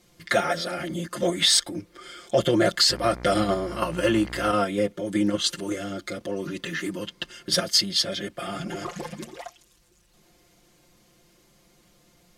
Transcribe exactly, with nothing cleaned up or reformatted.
Kázání k vojsku o tom, jak svatá a veliká je povinnost vojáka položit život za císaře pána.